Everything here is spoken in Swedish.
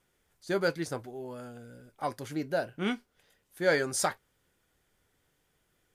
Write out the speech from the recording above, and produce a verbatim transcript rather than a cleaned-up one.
Så jag har börjat lyssna på uh, Altors vidder. Mm. För jag är ju en sack